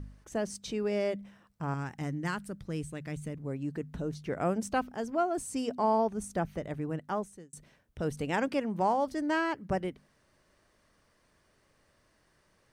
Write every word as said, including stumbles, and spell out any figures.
access to it. Uh, and that's a place, like I said, where you could post your own stuff as well as see all the stuff that everyone else is posting. I don't get involved in that, but it